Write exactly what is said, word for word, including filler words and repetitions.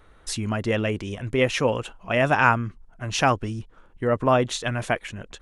you, my dear lady, and be assured I ever am, and shall be, your obliged and affectionate